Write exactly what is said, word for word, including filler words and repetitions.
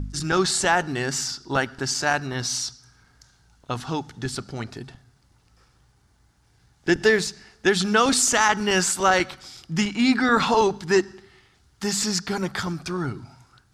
There's no sadness like the sadness of hope disappointed. That there's, there's no sadness like the eager hope that this is going to come through.